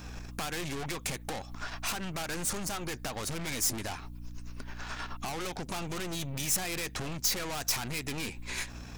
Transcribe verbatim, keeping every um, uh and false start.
발을 요격했고 한 발은 손상됐다고 설명했습니다. 아울러 국방부는 이 미사일의 동체와 잔해 등이